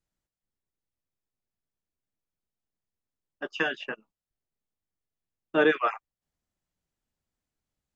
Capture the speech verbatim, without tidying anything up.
अच्छा अच्छा। अरे वाह।